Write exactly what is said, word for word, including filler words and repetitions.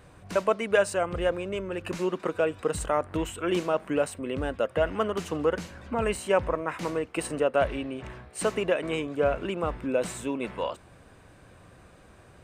Seperti biasa, meriam ini memiliki peluru berkaliber seratus lima belas milimeter dan menurut sumber, Malaysia pernah memiliki senjata ini setidaknya hingga lima belas unit, bos.